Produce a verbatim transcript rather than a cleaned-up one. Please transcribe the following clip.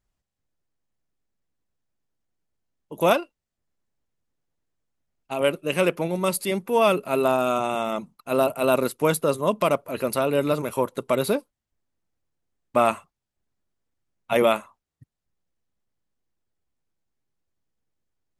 ¿Cuál? A ver, déjale, pongo más tiempo a, a la, a la- a las respuestas, ¿no? Para alcanzar a leerlas mejor, ¿te parece? Va, ahí va.